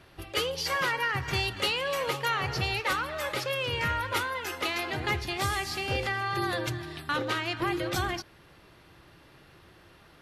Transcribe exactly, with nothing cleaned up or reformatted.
আমায় ভালোবাসে।